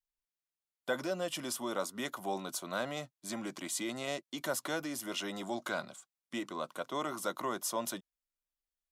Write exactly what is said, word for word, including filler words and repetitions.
Тогда начали свой разбег волны цунами, землетрясения и каскады извержений вулканов, пепел от которых закроет солнце